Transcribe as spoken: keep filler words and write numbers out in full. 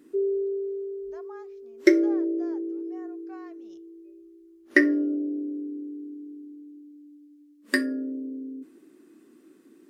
Домашний, ну да, да, двумя руками.